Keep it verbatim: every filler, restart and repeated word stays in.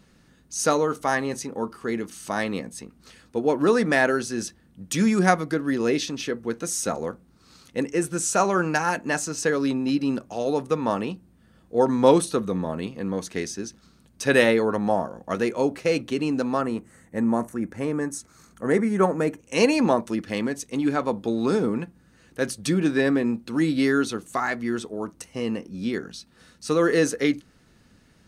seller financing, or creative financing. But what really matters is, do you have a good relationship with the seller? And is the seller not necessarily needing all of the money or most of the money in most cases today or tomorrow? Are they okay getting the money in monthly payments? Or maybe you don't make any monthly payments and you have a balloon that's due to them in three years or five years or ten years. So there is a